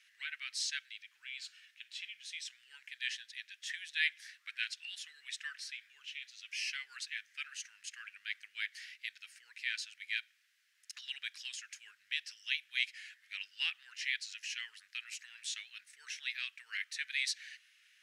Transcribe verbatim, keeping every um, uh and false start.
right about seventy degrees. Continue to see some warm conditions into Tuesday, but that's also where we start to see more chances of showers and thunderstorms starting to make their way into the forecast as we get a little bit closer toward mid to late week. We've got a lot more chances of showers and thunderstorms, so unfortunately outdoor activities